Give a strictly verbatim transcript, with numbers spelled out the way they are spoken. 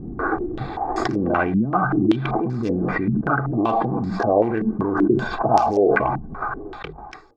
Lainnya lihat in den Wintertagen im Tal des Flusses Rahova.